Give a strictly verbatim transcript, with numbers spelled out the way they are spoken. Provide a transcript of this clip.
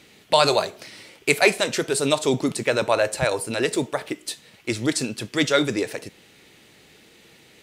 By the way, if eighth note triplets are not all grouped together by their tails, then a little bracket is written to bridge over the affected